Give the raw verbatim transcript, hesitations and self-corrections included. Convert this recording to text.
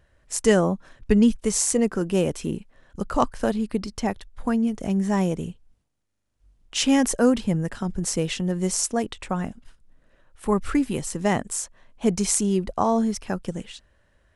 Still, beneath this cynical gaiety, Lecoq thought he could detect poignant anxiety. Chance owed him the compensation of this slight triumph, for previous events had deceived all his calculations.